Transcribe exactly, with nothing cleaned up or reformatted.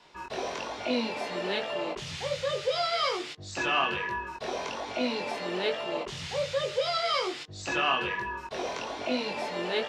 It's liquid. It's a gas! Solid. It's liquid. It's a gas! Solid. It's liquid.